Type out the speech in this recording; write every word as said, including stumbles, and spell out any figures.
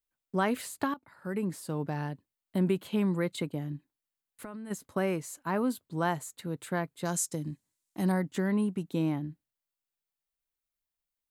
Life stopped hurting so bad and became rich again. From this place, I was blessed to attract Justin, and our journey began.